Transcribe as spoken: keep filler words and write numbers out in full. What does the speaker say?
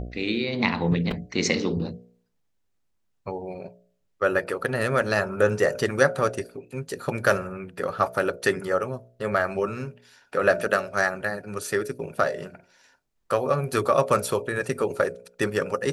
cái nhà của mình ấy, thì sẽ dùng được. Ồ, vậy là kiểu cái này nếu mà làm đơn giản trên web thôi thì cũng chỉ không cần kiểu học phải lập trình nhiều đúng không? Nhưng mà muốn kiểu làm cho đàng hoàng ra một xíu thì cũng phải có dù có open source đi nữa thì cũng phải tìm hiểu một ít